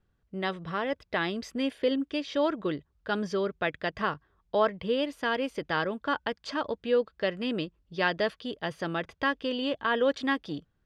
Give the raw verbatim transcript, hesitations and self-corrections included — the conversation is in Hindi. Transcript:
नवभारत टाइम्स ने फिल्म के शोरगुल, कमज़ोर पटकथा और ढेर सारे सितारों का अच्छा उपयोग करने में यादव की असमर्थता के लिए आलोचना की।